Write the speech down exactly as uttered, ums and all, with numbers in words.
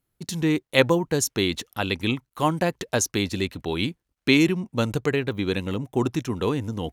സൈറ്റിന്റെ 'about us' page അല്ലെങ്കിൽ 'contact us' പേജിലേക്ക് പോയി പേരും ബന്ധപ്പെടേണ്ട വിവരങ്ങളും കൊടുത്തിട്ടുണ്ടോ എന്ന് നോക്കൂ.